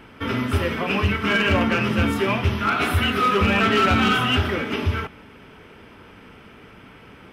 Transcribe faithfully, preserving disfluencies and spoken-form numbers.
C'est vraiment une très belle organisation. Si vous demandez la musique,